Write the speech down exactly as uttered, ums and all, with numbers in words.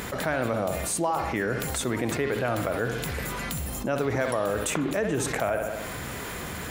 kind of a slot here so we can tape it down better. Now that we have our two edges cut,